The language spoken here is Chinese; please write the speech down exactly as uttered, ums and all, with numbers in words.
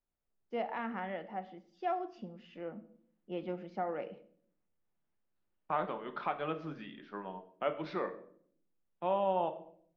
这暗含着他是萧琴师，也就是萧睿。他等于看见了自己是吗？哎，不是，哦，